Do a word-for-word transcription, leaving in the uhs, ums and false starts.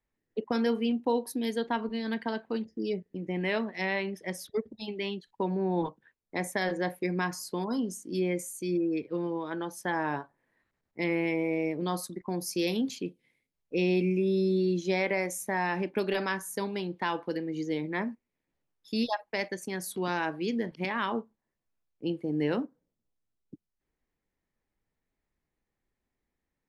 E quando eu vi em poucos meses eu estava ganhando aquela quantia, entendeu? É in é surpreendente como essas afirmações e esse o a nossa, eh, o nosso subconsciente, ele gera essa reprogramação mental, podemos dizer, né, que afeta, assim, a sua vida real, entendeu?